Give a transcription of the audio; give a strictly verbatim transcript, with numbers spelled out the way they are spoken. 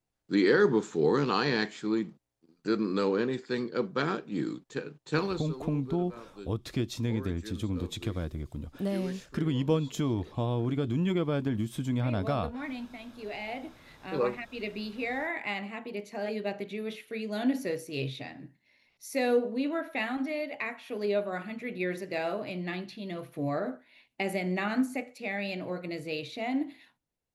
the air before, and I actually didn't know anything about you. T- tell us a little bit 홍콩도 about the 어떻게 진행이 될지 조금 더 지켜봐야 되겠군요. 네. 그리고 이번 주 어, 우리가 눈여겨봐야 될 뉴스 중에 하나가 Well, good morning. Thank you, Ed. Uh, we're happy to be here and happy to tell you about the Jewish Free Loan Association. So we were founded actually over one hundred years ago in nineteen oh four as a non-sectarian organization